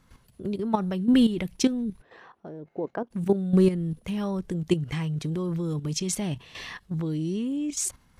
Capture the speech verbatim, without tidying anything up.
những cái món bánh mì đặc trưng của các vùng miền theo từng tỉnh thành chúng tôi vừa mới chia sẻ với